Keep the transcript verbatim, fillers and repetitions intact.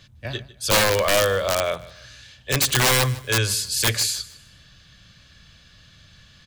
Yeah. So our uh, Instagram is six